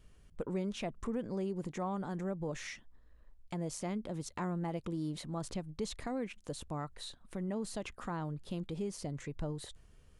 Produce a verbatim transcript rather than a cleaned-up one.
But Rinch had prudently withdrawn under a bush, and the scent of its aromatic leaves must have discouraged the sparks, for no such crown came to his sentry post.